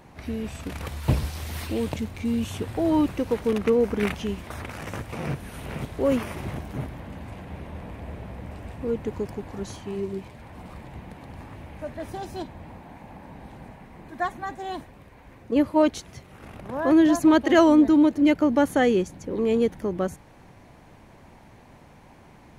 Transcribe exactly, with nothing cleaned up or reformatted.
Кисик. Ой, ты кисик. Ой, ты какой он добренький. Ой. Ой, ты какой красивый. Фотосессия? Туда смотри. Не хочет. Вот, он уже смотрел, он думает, у меня колбаса есть. У меня нет колбасы.